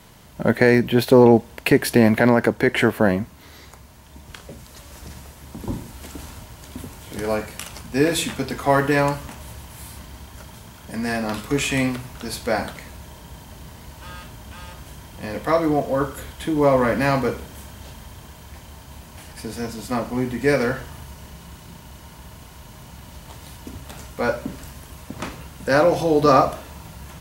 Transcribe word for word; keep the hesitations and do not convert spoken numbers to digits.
Okay, just a little kickstand, kind of like a picture frame. So you're like this, you put the card down, and then I'm pushing this back. And it probably won't work too well right now, but since it's not glued together. But that'll hold up.